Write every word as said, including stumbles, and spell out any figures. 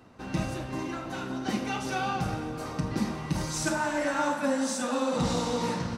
摔要分手。